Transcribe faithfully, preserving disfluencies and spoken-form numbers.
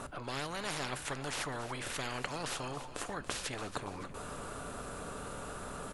A mile and a half from the shore we found also Fort Steilacoom.